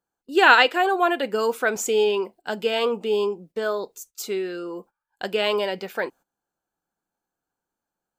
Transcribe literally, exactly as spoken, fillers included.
Yeah, I kind of wanted to go from seeing a gang being built to a gang in a different